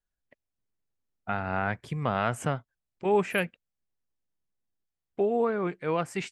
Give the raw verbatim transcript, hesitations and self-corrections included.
Ah, que massa. Poxa, pô, eu, eu assisti.